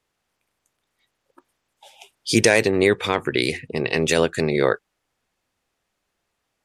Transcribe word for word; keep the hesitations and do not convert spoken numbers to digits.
He died in near poverty in Angelica, New York.